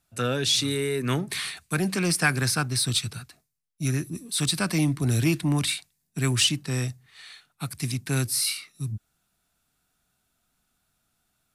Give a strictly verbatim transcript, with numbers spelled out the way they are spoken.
și, nu? Părintele este agresat de societate. Societatea impune ritmuri, reușite, activități,